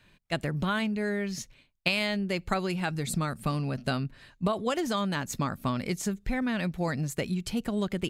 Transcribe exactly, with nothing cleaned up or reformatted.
got their binders, and they probably have their smartphone with them. But what is on that smartphone? It's of paramount importance that you take a look at the